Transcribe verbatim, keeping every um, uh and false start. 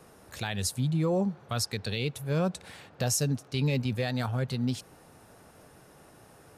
kleines Video, was gedreht wird. Das sind Dinge, die wären ja heute nicht